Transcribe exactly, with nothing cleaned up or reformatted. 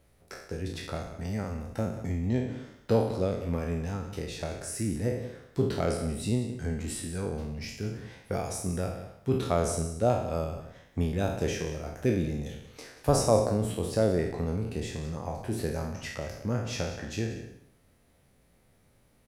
kıtları çıkartmayı anlatan ünlü Dokla Imarinake şarkısı ile bu tarz müziğin öncüsü de olmuştu ve aslında bu tarzında milat taşı olarak da bilinir. Fas halkının sosyal ve ekonomik yaşamını alt üst eden bu çıkartma şarkıcı